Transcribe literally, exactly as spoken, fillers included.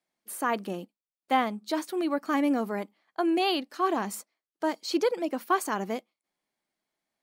Side gate. Then, just when we were climbing over it, a maid caught us, but she didn't make a fuss out of it.